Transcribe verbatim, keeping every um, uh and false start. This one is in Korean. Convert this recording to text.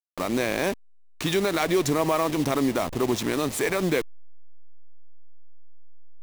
안내. 기존의 라디오 드라마랑 좀 다릅니다. 들어보시면은 세련되고